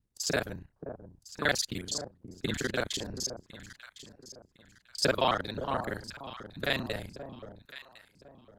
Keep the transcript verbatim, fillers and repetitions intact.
seven. Rescues. Introductions. Savard and Harker. Bende.